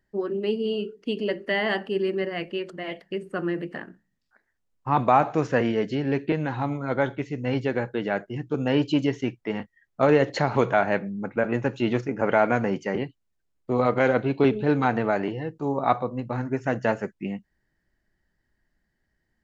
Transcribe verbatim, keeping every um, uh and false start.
Phone में ही ठीक लगता है, अकेले में रह के बैठ के समय बिताना। हाँ, बात तो सही है जी, लेकिन हम अगर किसी नई जगह पे जाते हैं तो नई चीजें सीखते हैं, और ये अच्छा होता है। मतलब इन सब चीजों से घबराना नहीं चाहिए। तो अगर अभी कोई फिल्म आने वाली है तो आप अपनी बहन के साथ जा सकती हैं।